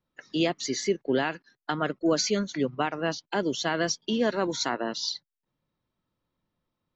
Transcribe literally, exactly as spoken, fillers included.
I absis circular amb arcuacions llombardes adossades i arrebossades.